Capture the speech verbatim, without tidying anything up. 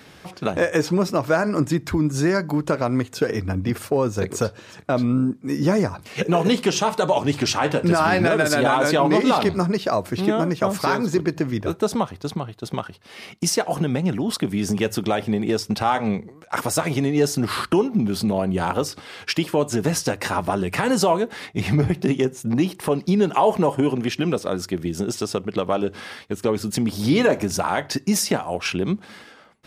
Nein. Es muss noch werden und Sie tun sehr gut daran, mich zu erinnern, die Vorsätze. Sehr gut, sehr gut. Ähm, ja, ja. Noch nicht geschafft, aber auch nicht gescheitert. Deswegen, nein, nein, ne? nein, nein, nein, nein, ja nee, ich gebe noch nicht auf. Ich gebe ja, noch nicht auf. Fragen Sie bitte wieder. Das mache ich, das mache ich, das mache ich. Ist ja auch eine Menge los gewesen jetzt so gleich in den ersten Tagen, ach, was sage ich, in den ersten Stunden des neuen Jahres. Stichwort Silvesterkrawalle. Keine Sorge, ich möchte jetzt nicht von Ihnen auch noch hören, wie schlimm das alles gewesen ist. Das hat mittlerweile jetzt, glaube ich, so ziemlich jeder gesagt. Ist ja auch schlimm.